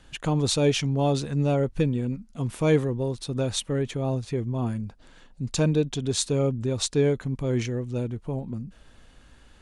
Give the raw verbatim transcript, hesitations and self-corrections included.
Such conversation was, in their opinion, unfavourable to their spirituality of mind, and tended to disturb the austere composure of their deportment.